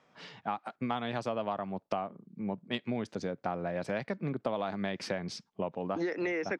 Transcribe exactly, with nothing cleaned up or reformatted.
Ja mä en ole ihan sata varma, mutta, mutta muistaisin, että tälleen. Ja se ehkä niin kuin, tavallaan ihan make sense lopulta. Ja, niin, se,